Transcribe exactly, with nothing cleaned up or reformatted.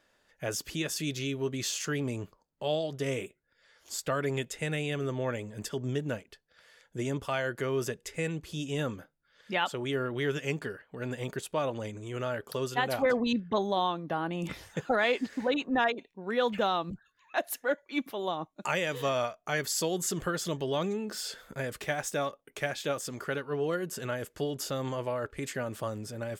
as P S V G will be streaming all day, starting at ten a.m. in the morning until midnight. The Empire goes at ten p.m. Yeah. So we are we are the anchor. We're in the anchor spotted lane, and you and I are closing That's it out. That's where we belong, Donnie. All right, late night, real dumb. That's where we belong. I have uh, I have sold some personal belongings. I have cast out cashed out some credit rewards, and I have pulled some of our Patreon funds, and I have